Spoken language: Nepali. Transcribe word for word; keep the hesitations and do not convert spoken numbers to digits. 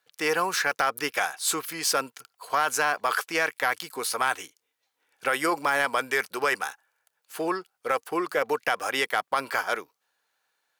तेह्रौं शताब्दीका सुफी सन्त ख्वाजा बख्तियार काकीको समाधि र योगमाया मन्दिर दुवैमा फूल र फूलका बुट्टा भरिएका पङ्खाहरू